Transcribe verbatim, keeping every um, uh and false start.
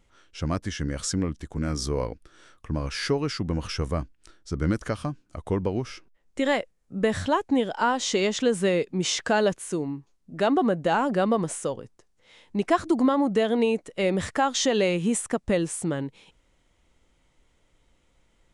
שמעתי שמייחסים לו לתיקוני הזוהר. כלומר, השורש הוא במחשבה. זה באמת ככה? הכל בראש? תראה, בהחלט נראה שיש לזה משקל עצום, גם במדע, גם במסורת. ניקח דוגמה מודרנית, מחקר של היסקה פלסמן.